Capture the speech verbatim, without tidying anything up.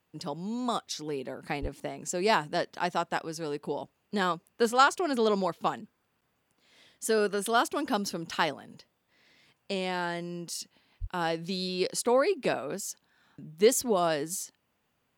until much later kind of thing. So yeah, that I thought that was really cool. Now, this last one is a little more fun. So this last one comes from Thailand. And uh, the story goes, this was